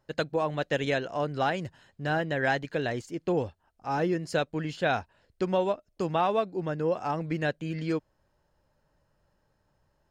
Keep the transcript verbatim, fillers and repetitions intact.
Natagpo ang material online na na-radicalize ito. Ayon sa pulisya, tumawa- tumawag umano ang binatilyo